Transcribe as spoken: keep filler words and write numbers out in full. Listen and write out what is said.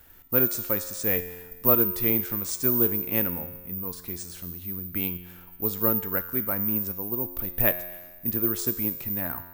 Let it suffice to say, blood obtained from a still-living animal, in most cases from a human being, was run directly by means of a little pipette into the recipient canal,